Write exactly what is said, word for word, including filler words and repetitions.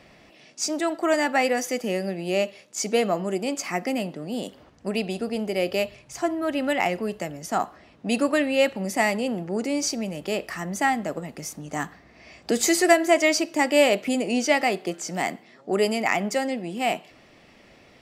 신종 코로나 바이러스 대응을 위해 집에 머무르는 작은 행동이 우리 미국인들에게 선물임을 알고 있다면서 미국을 위해 봉사하는 모든 시민에게 감사한다고 밝혔습니다. 또 추수감사절 식탁에 빈 의자가 있겠지만 올해는 안전을 위해